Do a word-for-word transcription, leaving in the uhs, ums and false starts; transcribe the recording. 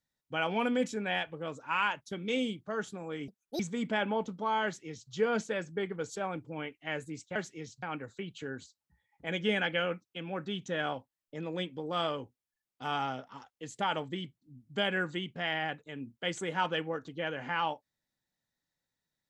But I want to mention that because I, to me personally, these V PAD multipliers is just as big of a selling point as these is calendar features. And again, I go in more detail in the link below. Uh, it's titled V Better V PAD and basically how they work together, how